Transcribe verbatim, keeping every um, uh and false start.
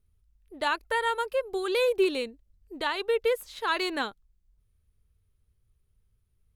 Doctor আমাকে বলেই দিলেন ডায়াবেটিস সারে না।